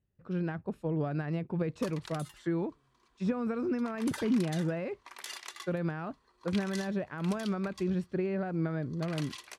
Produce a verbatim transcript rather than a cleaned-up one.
akože na kofolu a na nejakú večeru slabšiu. Čiže on zrazu nemal ani peniaze, ktoré mal. To znamená, že a moja mama tým, že strieľa, máme, máme